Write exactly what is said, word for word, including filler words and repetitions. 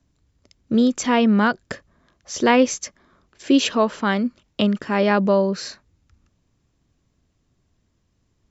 Mee Tai Mak Sliced Fish Hor Fun and Kaya Balls